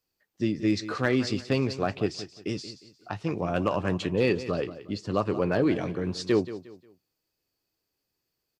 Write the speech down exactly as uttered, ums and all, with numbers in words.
these, these crazy things. Like it's, it's, I think why a lot of engineers like used to love it when they were younger and still